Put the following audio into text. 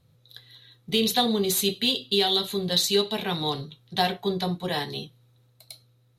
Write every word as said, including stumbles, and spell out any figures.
Dins del municipi hi ha la Fundació Per Ramon, d'art contemporani.